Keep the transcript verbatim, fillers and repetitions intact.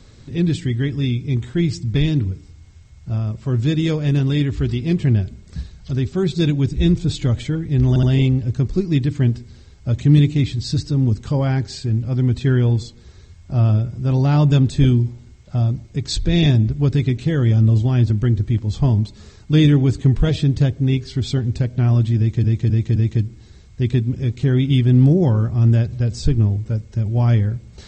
The industry greatly increased bandwidth uh, for video and then later for the internet. Uh, they first did it with infrastructure in laying a completely different uh, communication system with coax and other materials uh, that allowed them to uh, expand what they could carry on those lines and bring to people's homes. Later, with compression techniques for certain technology, they could they could they could they could they could carry even more on that, that signal, that, that wire.